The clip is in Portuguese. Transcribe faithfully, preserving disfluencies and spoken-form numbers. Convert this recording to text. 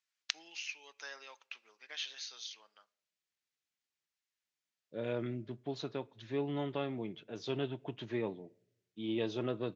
pulso até ali ao cotovelo. O que é que achas dessa zona? Hum, do pulso até o cotovelo não dói muito. A zona do cotovelo e a zona da